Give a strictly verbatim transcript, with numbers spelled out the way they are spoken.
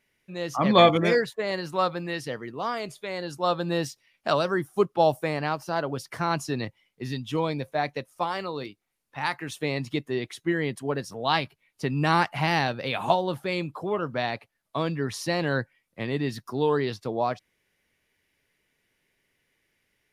this. I'm every loving Bears it. fan is loving this. Every Lions fan is loving this. Hell, every football fan outside of Wisconsin is enjoying the fact that finally Packers fans get to experience what it's like to not have a Hall of Fame quarterback under center, and it is glorious to watch.